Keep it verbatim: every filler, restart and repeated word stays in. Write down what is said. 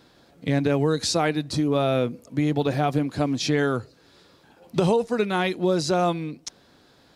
And uh, we're excited to uh, be able to have him come and share. The hope for tonight was um,